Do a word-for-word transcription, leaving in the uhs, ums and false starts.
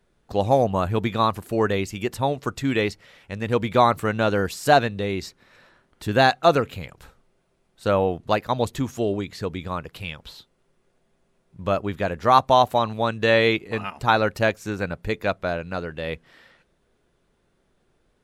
Oklahoma. He'll be gone for four days. He gets home for two days, and then he'll be gone for another seven days to that other camp. So, like, almost two full weeks he'll be gone to camps. But we've got a drop-off on one day in wow. Tyler, Texas, and a pickup at another day.